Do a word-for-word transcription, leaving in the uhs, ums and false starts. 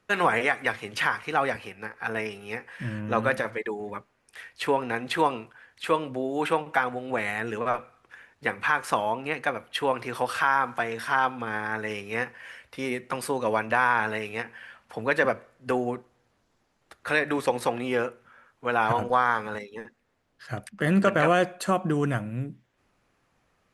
เคลื่อนไหวอยากอยากเห็นฉากที่เราอยากเห็นนะอะไรอย่างเงี้ยอืเราก็จะมไปดูแบบช่วงนั้นช่วงช่วงบู๊ช่วงกลางวงแหวนหรือว่าแบบอย่างภาคสองเนี้ยก็แบบช่วงที่เขาข้ามไปข้ามมาอะไรอย่างเงี้ยที่ต้องสู้กับวันด้าอะไรอย่างเงี้ยผมก็จะแบบดูเขาเรียกดูทรงๆนี้เยอะเวลาครับว่างๆอะไรอย่างเงี้ยครับเป็นเหมือนกับ ก็แปลว่าชอบดูหนัง